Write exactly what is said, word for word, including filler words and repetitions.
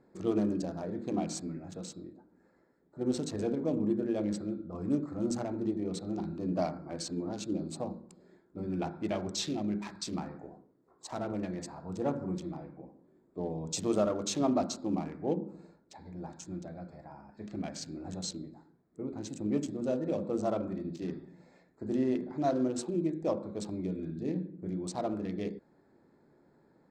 드러내는 자다 이렇게 말씀을 하셨습니다. 그러면서 제자들과 무리들을 향해서는 너희는 그런 사람들이 되어서는 안 된다 말씀을 하시면서 너희는 랍비라고 칭함을 받지 말고 사람을 향해서 아버지라 부르지 말고 또 지도자라고 칭함받지도 말고 자기를 낮추는 자가 되라 이렇게 말씀을 하셨습니다. 그리고 당시 종교 지도자들이 어떤 사람들인지 그들이 하나님을 섬길 때 어떻게 섬겼는지 그리고 사람들에게